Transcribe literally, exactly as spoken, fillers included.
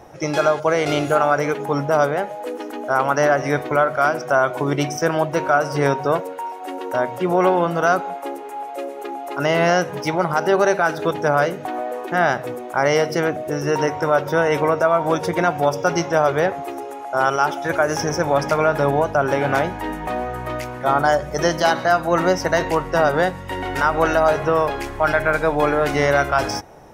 তিনতলার উপরে এই নিনটন আমাদেরকে খুলতে হবে। আমাদের আজকে খোলার কাজ, তা খুবই রিস্কের মধ্যে কাজ যেহেতু, তা কী বলবো বন্ধুরা, মানে জীবন হাতে করে কাজ করতে হয়। হ্যাঁ, আর এই হচ্ছে যে দেখতে পাচ্ছ, এগুলোতে আবার বলছে কিনা বস্তা দিতে হবে, লাস্টের কাজের শেষে বস্তাগুলো দেবো, তার লেগে নয়, কারণ এদের যাটা বলবে সেটাই করতে হবে, না বললে হয়তো কন্ট্রাক্টরকে বলবে যে এরা কাজ